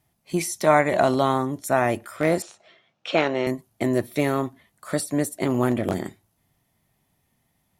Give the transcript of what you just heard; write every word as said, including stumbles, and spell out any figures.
He starred alongside Chris Kattan in the film "Christmas in Wonderland".